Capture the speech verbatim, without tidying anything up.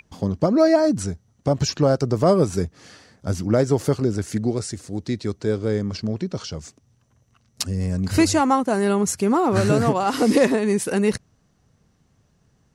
נכון, פעם לא היה את זה. פעם פשוט לא היה את הדבר הזה. אז אולי זה הופך לאיזו פיגורה ספרותית יותר משמעותית עכשיו. כפי שאמרת, אני לא מסכימה, אבל לא נורא. אני...